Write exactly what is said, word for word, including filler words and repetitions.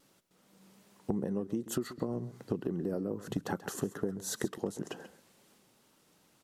Um Energie zu sparen, wird im Leerlauf die Taktfrequenz gedrosselt.